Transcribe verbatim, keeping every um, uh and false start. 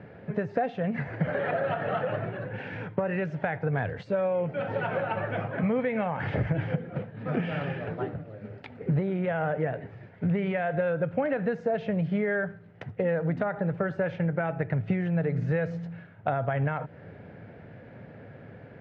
this session, but it is the fact of the matter. So, moving on. the uh, yeah, the uh, the the point of this session here, uh, we talked in the first session about the confusion that exists uh, by not